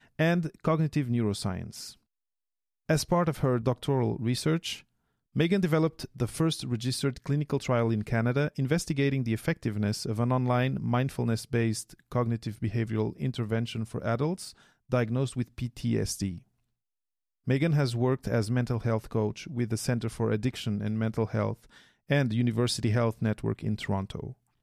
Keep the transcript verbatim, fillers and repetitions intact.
and cognitive neuroscience. As part of her doctoral research, Megan developed the first registered clinical trial in Canada investigating the effectiveness of an online mindfulness-based cognitive behavioral intervention for adults diagnosed with P T S D. Megan has worked as mental health coach with the Centre for Addiction and Mental Health and University Health Network in Toronto.